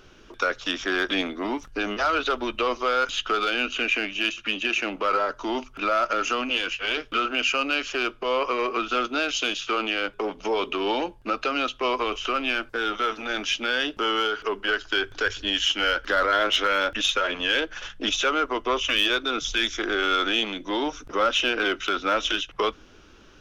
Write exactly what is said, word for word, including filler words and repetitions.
takich ringów. Miały zabudowę składającą się gdzieś z pięćdziesięciu baraków dla żołnierzy rozmieszczonych po zewnętrznej stronie obwodu, natomiast po stronie wewnętrznej były obiekty techniczne, garaże i stajnie i chcemy po prostu jeden z tych ringów właśnie przeznaczyć pod